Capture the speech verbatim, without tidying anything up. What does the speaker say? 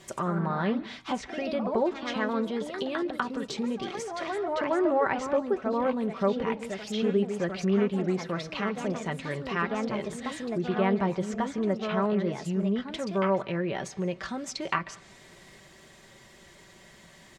Online has created both challenges and opportunities. To learn more, I spoke with Laurelyn Kropek. She leads the Community Resource Counseling Center in Paxton. We began by discussing the challenges unique to rural areas when it comes to access.